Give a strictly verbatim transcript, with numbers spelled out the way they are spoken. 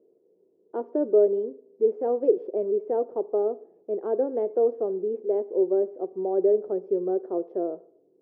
After burning, they salvage and resell copper and other metals from these leftovers of modern consumer culture.